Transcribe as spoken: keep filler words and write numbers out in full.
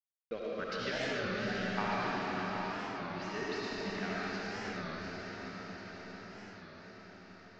Doch Matthias